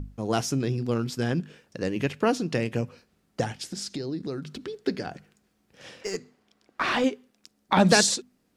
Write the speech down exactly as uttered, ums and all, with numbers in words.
a lesson that he learns then, and then you get to present day and go, that's the skill he learns to beat the guy. It, I, I'm that's